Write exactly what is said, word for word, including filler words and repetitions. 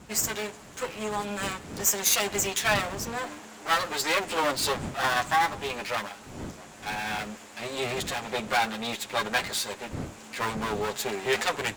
who sort of put you on the, the sort of show-busy trail, wasn't it? Well, it was the influence of our father being a drummer. Um, he used to have a big band and he used to play the Mecca circuit during World War Two. He accompanied